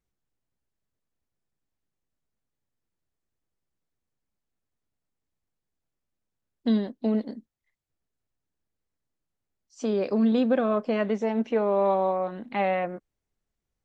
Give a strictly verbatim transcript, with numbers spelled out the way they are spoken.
Mm, un- sì, un libro che ad esempio è